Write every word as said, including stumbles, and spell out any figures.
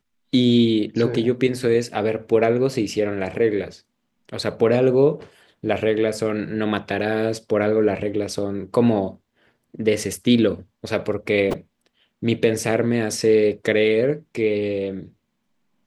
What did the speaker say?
Y lo que Sí. yo pienso es, a ver, por algo se hicieron las reglas. O sea, por algo las reglas son no matarás, por algo las reglas son como de ese estilo. O sea, porque mi pensar me hace creer que